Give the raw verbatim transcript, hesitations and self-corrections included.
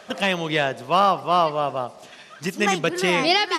कायम हो गया आज। वाह वाह वाह वाह। जितने भी बच्चे, मेरा भी